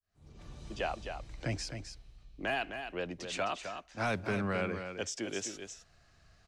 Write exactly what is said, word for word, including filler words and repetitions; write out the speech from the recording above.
Good job. Good job. Thanks. Thanks. Matt, Matt, ready to ready chop? To chop? I've been, I've ready. been ready. Let's do Let's this. Do this.